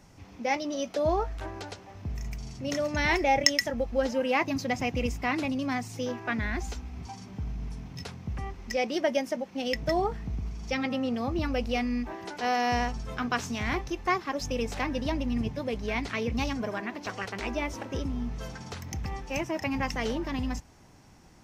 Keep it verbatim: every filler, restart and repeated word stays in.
Dan ini itu minuman dari serbuk buah zuriat yang sudah saya tiriskan, dan ini masih panas. Jadi bagian serbuknya itu jangan diminum, yang bagian eh, ampasnya kita harus tiriskan. Jadi yang diminum itu bagian airnya yang berwarna kecoklatan aja seperti ini. Oke, saya pengen rasain karena ini masih